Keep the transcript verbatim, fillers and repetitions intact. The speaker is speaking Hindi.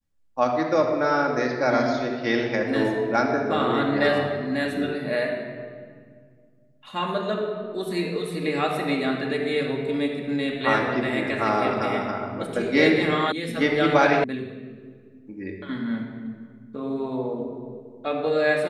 हॉकी तो अपना देश का हाँ। राष्ट्रीय खेल है, तो नेस जानते तो होंगे हाँ, क्या। नेस, नेशनल है। हाँ मतलब उस उस लिहाज से नहीं जानते थे कि ये हॉकी में कितने प्लेयर हाँ होते हैं, कितने, कैसे हाँ खेलते हाँ हैं। हाँ, बस मतलब ठीक है कि गेम हाँ ये सब गेम की जानकारी, बारीक। बिल्कुल। जी। हम्म हम्म। तो अब ऐसा